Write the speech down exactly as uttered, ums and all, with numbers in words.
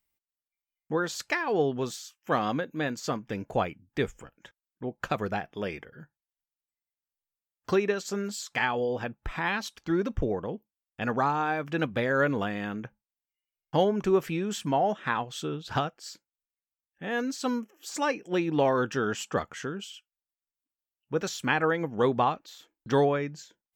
Where scowl was from, it meant something quite different. We'll cover that later. Cletus and Scowl had passed through the portal and arrived in a barren land, home to a few small houses, huts, and some slightly larger structures, with a smattering of robots, droids,